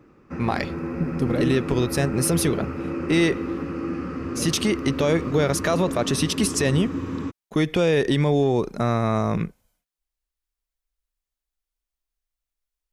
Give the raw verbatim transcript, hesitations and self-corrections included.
Май. Добре. Или е продуцент, не съм сигурен. И всички, и той го е разказвал това, че всички сцени, които е имало а...